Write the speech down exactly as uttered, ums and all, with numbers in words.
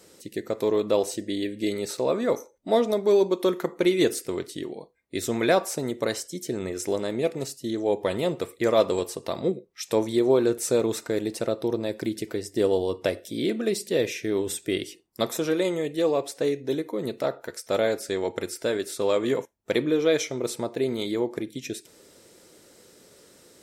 которую дал себе Евгений Соловьев, можно было бы только приветствовать его, изумляться непростительной злонамерности его оппонентов и радоваться тому, что в его лице русская литературная критика сделала такие блестящие успехи. Но, к сожалению, дело обстоит далеко не так, как старается его представить Соловьев. При ближайшем рассмотрении его критических